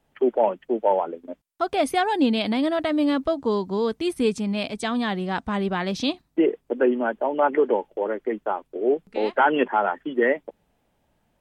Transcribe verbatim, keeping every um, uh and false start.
ချိုးပေါက်ချိုးပေါက်ပါလိမ့်မယ်ဟုတ်ကဲ့ဆရာတို့အနေနဲ့နိုင်ငံတော်တိုင်ပင်ခံပုဂ္ဂိုလ်ကိုသိစေခြင်းတဲ့အကြောင်းအရာတွေကဘာတွေပါလဲရှင်ဒီပသိမ်မှာကျောင်းသားလွတ်တော်ခေါ်တဲ့ကိစ္စကိုဟိုတားမြစ်ထားတာရှိတယ်